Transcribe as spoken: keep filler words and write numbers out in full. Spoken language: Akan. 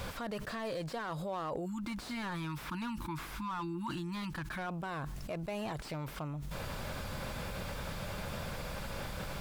fa de kai eja ho a owu de gye ayemfo ne nkofo a wo enyan kakraba a eben akyemfo no